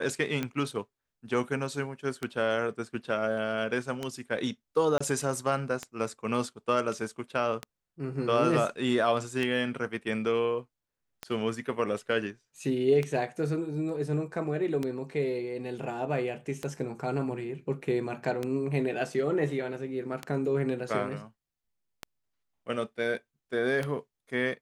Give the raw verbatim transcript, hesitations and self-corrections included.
Es que incluso yo que no soy mucho de escuchar, de escuchar esa música y todas esas bandas las conozco, todas las he escuchado, Ujú, todas la- es- y aún se siguen repitiendo su música por las calles. sí, exacto, eso, no- eso nunca muere y lo mismo que en el rap hay artistas que nunca van a morir porque marcaron generaciones y van a seguir marcando generaciones. Claro. Bueno, te, te dejo que